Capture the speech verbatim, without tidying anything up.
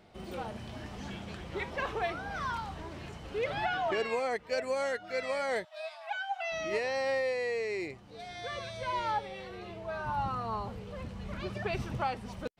Keep going. Keep going. Good work, good work, good work. Keep going. Yay. Good job, Annie. Well, this patient prize is for